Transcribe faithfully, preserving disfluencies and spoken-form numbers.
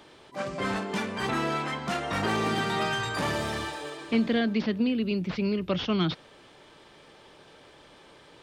Entre disset mil i vint-i-cinc mil persones